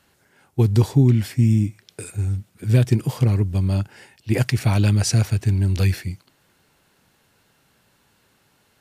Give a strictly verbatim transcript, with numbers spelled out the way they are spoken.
والدخول في ذات أخرى ربما لأقف على مسافة من ضيفي.